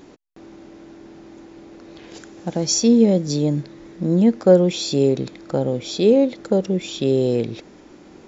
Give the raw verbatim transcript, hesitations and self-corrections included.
россия один не карусель карусель карусель